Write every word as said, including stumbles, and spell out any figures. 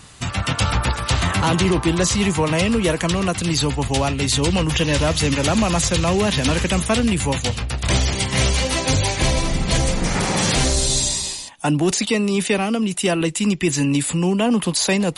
Andiro Bellasy rivoana eno iaraka aminao anatin'izao vaovao alina izao manotra ny arabo izay mirala manasanao ary anaraka hatramin'ny farany vaovao. Anbotsika ny fiarahana amin'ity alina ity ny pejin'ny finoana no tontosaina